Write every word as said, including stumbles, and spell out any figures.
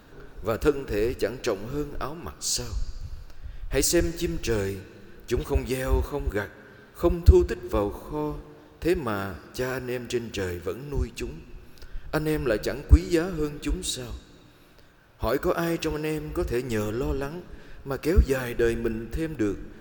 và thân thể chẳng trọng hơn áo mặc sao? Hãy xem chim trời, chúng không gieo, không gặt, không thu tích vào kho, thế mà Cha anh em trên trời vẫn nuôi chúng. Anh em lại chẳng quý giá hơn chúng sao? Hỏi có ai trong anh em có thể nhờ lo lắng mà kéo dài đời mình thêm được